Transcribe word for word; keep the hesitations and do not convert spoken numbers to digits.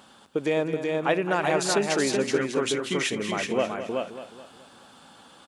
But then, but then I did not I have centuries of bitter persecution in my blood.